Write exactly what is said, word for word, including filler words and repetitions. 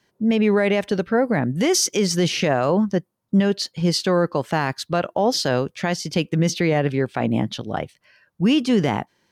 maybe right after the program. This is the show that notes historical facts, but also tries to take the mystery out of your financial life. We do that